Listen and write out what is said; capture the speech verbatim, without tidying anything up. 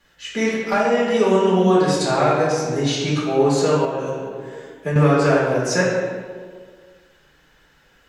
Spielt all die Unruhe des Tages nicht die große Rolle. Wenn du also ein Rezept